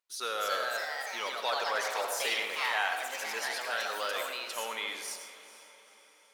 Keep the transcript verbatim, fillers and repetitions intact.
It's a you know plot device called Saving the Cat, and this is kind of like Tony's